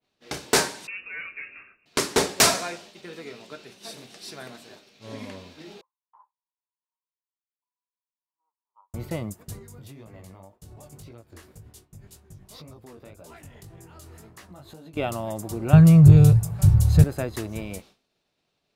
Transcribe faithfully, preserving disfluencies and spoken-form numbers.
戦いってる時よりもガッと引き締まりますよ。にせんじゅうよねんのいちがつシンガポール大会、まあ正直あの僕ランニングしてる最中に